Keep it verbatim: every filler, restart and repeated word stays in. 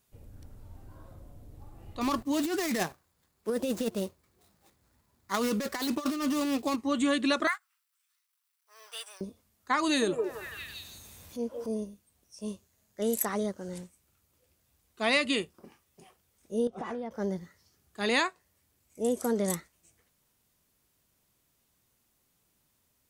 तमर पुओ झियो एटा पुओ ते जेते आउ एबे काली परदिन जो कोन पुओ झियो हेतिला प्रा दे दे कागु दे देलो से कई कालिया कोन कालिया के ए कालिया कोन देरा कालिया ए कोन देरा